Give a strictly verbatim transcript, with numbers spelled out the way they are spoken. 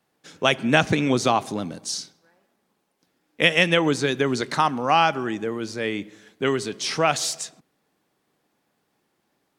Like nothing was off limits. And, and there was a there was a camaraderie, there was a there was a trust.